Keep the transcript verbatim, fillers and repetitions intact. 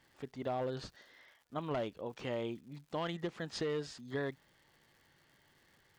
fifty dollars. And I'm like, okay, the only difference is you're